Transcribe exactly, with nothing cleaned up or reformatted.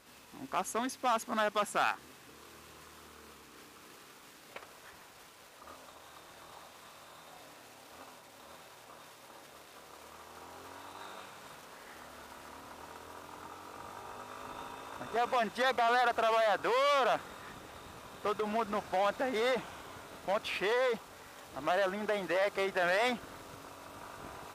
Vamos caçar um espaço para nós passar. Aqui é bom dia, galera trabalhadora. Todo mundo no ponto aí. Ponto cheio. Amarelinho da Indec aí também.